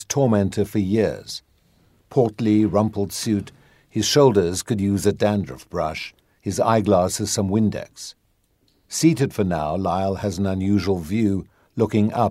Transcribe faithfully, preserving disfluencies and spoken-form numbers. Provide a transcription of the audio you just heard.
torment her for years. Portly, rumpled suit, his shoulders could use a dandruff brush, his eyeglasses some Windex. Seated for now, Lyle has an unusual view, looking up